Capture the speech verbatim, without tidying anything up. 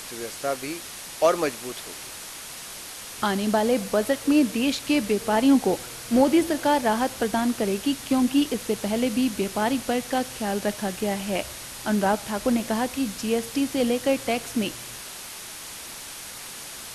अर्थव्यवस्था भी और मजबूत होगी। आने वाले बजट में देश के व्यापारियों को मोदी सरकार राहत प्रदान करेगी, क्योंकि इससे पहले भी व्यापारी वर्ग का ख्याल रखा गया है। अनुराग ठाकुर ने कहा कि जीएसटी से लेकर टैक्स में